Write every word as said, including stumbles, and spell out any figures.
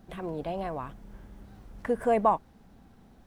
ทำงี้ได้ไงวะคือเคยบอก